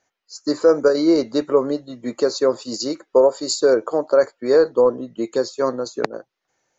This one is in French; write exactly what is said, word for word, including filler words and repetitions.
Stéphane Baillet est diplômé d'éducation physique, professeur contractuel dans l'Éducation nationale.